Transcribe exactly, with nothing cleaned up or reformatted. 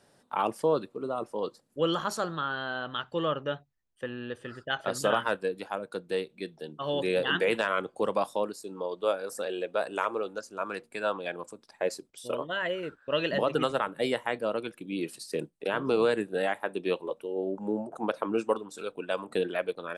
على الفاضي، كل ده على الفاضي. واللي حصل مع مع كولر ده في ال... في البتاع في الصراحه ده دي حركه تضايق جدا. دي بعيدا عن الكوره بقى خالص، الموضوع اصلا اللي بقى اللي عمله الناس اللي عملت كده يعني المفروض تتحاسب الصراحه. والله عيب راجل، بغض النظر عن اي حاجه، راجل كبير في السن يا عم، وارد اي حد بيغلط، وممكن ما تحملوش برضو المسؤوليه كلها، ممكن اللاعب يكون